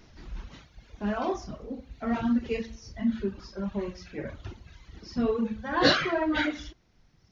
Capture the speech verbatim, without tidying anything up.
but also around the gifts and fruits of the Holy Spirit. So that's where I want to